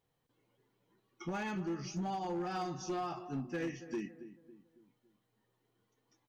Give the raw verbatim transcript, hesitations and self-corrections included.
Clams are small, round, soft, and tasty.